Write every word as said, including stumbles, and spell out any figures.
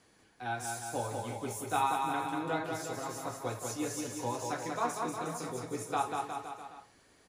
sfogli, questa natura che sovrasta qualsiasi cosa, che va a scontrarsi con questa